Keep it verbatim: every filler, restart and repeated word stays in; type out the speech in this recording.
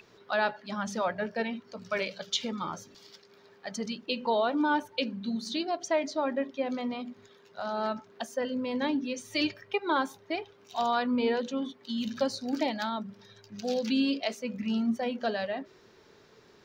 और आप यहाँ से ऑर्डर करें तो बड़े अच्छे मास्क। अच्छा जी, एक और मास्क एक दूसरी वेबसाइट से ऑर्डर किया मैंने। आ, असल में ना ये सिल्क के मास्क थे और मेरा जो ईद का सूट है ना वो भी ऐसे ग्रीन सा ही कलर है,